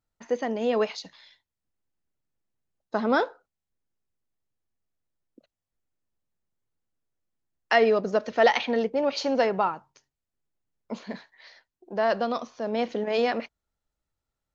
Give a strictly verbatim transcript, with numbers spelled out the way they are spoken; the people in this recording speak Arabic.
حاسه ان هي وحشه، فاهمه؟ ايوه بالظبط، فلا احنا الاتنين وحشين زي بعض. ده ده نقص مية في المية.